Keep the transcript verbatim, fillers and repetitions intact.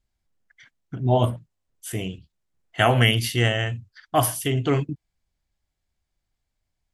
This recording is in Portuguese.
Nossa, sim. Realmente é. Nossa, você entrou.